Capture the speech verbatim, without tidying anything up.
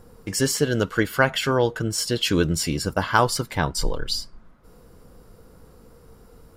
existed in the prefectural constituencies of the House of Councillors.